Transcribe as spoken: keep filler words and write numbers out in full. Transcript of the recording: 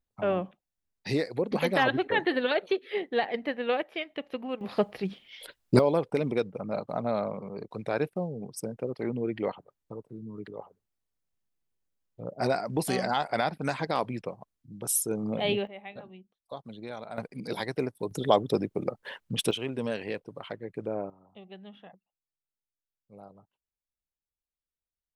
اه. اه. هي برضو حاجه انت على فكرة عبيطه. انت دلوقتي، لا انت دلوقتي انت بتجبر بخاطري. لا والله بتكلم بجد، انا انا كنت عارفها وسنه ثلاث عيون ورجل واحده، ثلاث عيون ورجل واحده. انا بصي، اه. انا ع- انا عارف انها حاجه عبيطه، بس م- م- ايوه هي حاجة عبيطة. صح، مش جايه على انا الحاجات اللي في الفوازير العبيطه دي كلها مش تشغيل دماغ، هي بتبقى حاجه كده. بجد مش عارفة. لا لا.